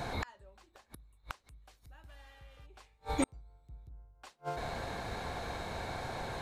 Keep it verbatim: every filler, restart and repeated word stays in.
Adam. Bye bye.